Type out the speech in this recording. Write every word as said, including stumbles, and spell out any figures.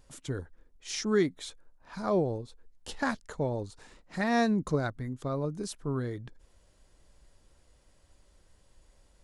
laughter, shrieks, howls, catcalls, hand-clapping followed this parade.